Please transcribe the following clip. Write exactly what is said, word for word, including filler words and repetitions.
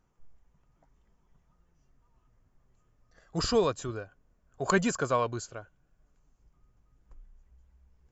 ушел отсюда уходи сказала быстро